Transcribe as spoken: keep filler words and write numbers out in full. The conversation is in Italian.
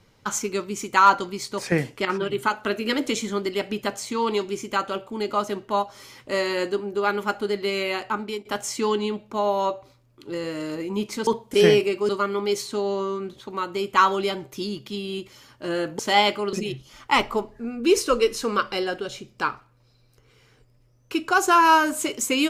che ho visitato, ho visto sì, che hanno rifatto, praticamente ci sono delle abitazioni, ho visitato alcune cose un po' eh, dove hanno fatto delle ambientazioni un po' eh, inizio botteghe, sì, dove hanno messo insomma dei tavoli antichi, eh, secolo, sì. Sì. Ecco, visto che insomma è la tua città, che cosa, se, se io